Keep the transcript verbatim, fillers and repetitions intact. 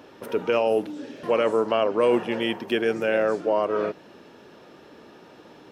To build whatever amount of road you need to get in there, water.